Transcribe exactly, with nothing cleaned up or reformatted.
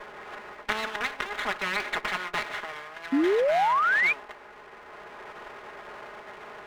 I'm waiting for Derek to come back from New Zealand.